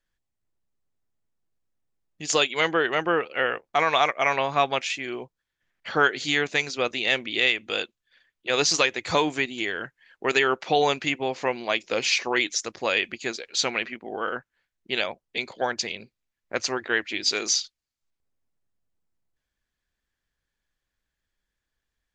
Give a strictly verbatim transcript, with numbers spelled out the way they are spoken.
He's like, remember, remember, or I don't know, I don't, I don't know how much you heard hear things about the N B A, but you know, this is like the COVID year where they were pulling people from like the streets to play because so many people were, you know, in quarantine. That's where grape juice is.